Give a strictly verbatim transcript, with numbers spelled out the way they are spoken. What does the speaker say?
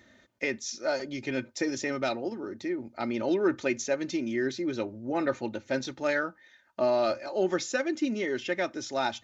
It's uh, you can say the same about Olerud too. I mean, Olerud played seventeen years. He was a wonderful defensive player. Uh, over seventeen years, check out this slash,